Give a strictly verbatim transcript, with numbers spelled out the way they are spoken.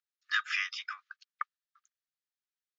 Abfertigung